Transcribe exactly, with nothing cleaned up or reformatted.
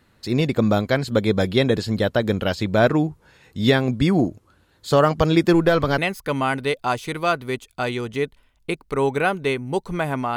Ini dikembangkan sebagai bagian dari senjata generasi baru yang biu. Seorang peneliti rudal mengatakan command ਦੇ ਆਸ਼ੀਰਵਾਦ ਵਿੱਚ ਆਯੋਜਿਤ ਇੱਕ programme ਦੇ ਮੁੱਖ ਮਹਿਮਾਨ